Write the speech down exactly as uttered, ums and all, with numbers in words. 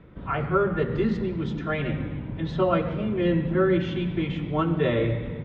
I heard that Disney was training, and so I came in very sheepish one day